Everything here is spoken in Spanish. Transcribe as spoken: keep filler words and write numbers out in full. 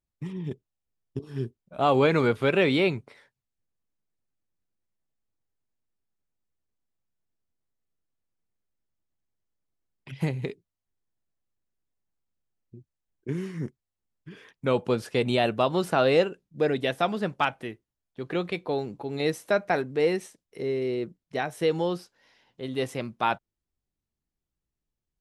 Ah, bueno, me fue re bien. No, pues genial. Vamos a ver. Bueno, ya estamos empate. Yo creo que con, con esta tal vez eh, ya hacemos el desempate.